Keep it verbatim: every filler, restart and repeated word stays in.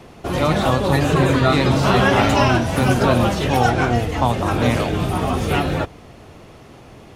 要求中天电视台更正错误报道内容。